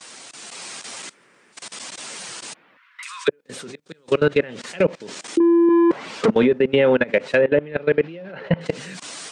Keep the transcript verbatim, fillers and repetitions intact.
Pero en su tiempo yo me acuerdo que eran caros, pues. Como yo tenía una cachada de láminas repetidas,